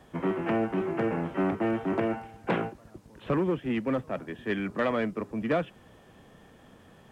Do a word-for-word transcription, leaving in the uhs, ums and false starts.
Saludos y buenas tardes. El programa En Profundidad